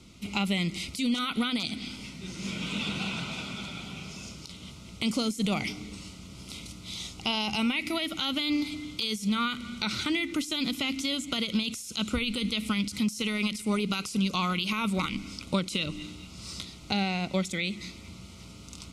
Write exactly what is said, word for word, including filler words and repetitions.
oven. Do not run it. And close the door. Uh, a microwave oven is not one hundred percent effective, but it makes a pretty good difference considering it's forty bucks and you already have one, or two, uh, or three.